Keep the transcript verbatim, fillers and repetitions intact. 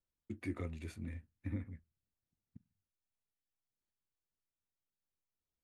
っていう感じですね。